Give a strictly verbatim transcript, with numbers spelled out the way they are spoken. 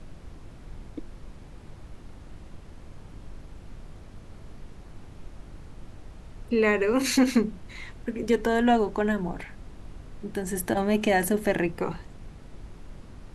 Claro, porque yo todo lo hago con amor. Entonces todo me queda súper rico.